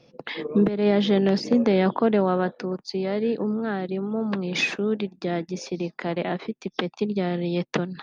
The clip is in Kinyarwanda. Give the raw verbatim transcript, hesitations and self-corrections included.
Mbere ya Jenoside yakorewe Abatutsi yari umwarimu mu ishuri rya gisirikare afite ipeti rya Liyetona